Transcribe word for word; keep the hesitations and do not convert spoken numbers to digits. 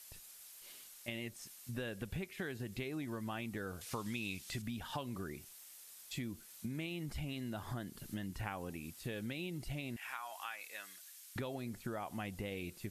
And it's the, the picture is a daily reminder for me to be hungry, to maintain the hunt mentality, to maintain how I am going throughout my day, to